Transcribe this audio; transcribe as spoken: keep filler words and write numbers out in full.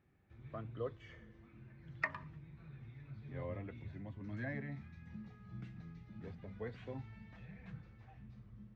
fan clutch. Y ahora le pusimos uno de aire. Ya está puesto.